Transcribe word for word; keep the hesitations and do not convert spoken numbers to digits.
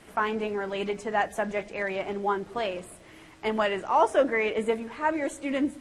finding related to that subject area in one place. And what is also great is if you have your students